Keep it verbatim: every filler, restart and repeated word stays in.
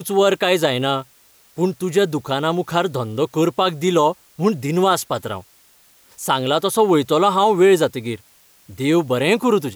कितूच वर काय जायना, पूण तुज्या दुकानामुखार धंदो करपाक दिलो म्हूण दिनवास पात्रांव. सांगलां तसों वयतलों हांव वेळ जातकीर. देव बरें करूं तुजें.